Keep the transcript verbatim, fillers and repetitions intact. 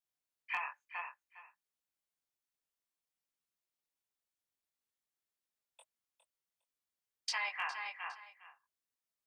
ค่ะค่ะค่ะใช่ค่ะใช่ค่ะใช่ค่ะ